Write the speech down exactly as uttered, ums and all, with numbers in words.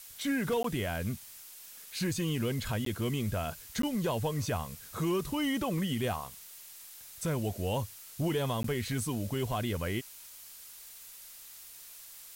制高点，是新一轮产业革命的重要方向和推动力量。在我国，物联网被“十四五”规划列为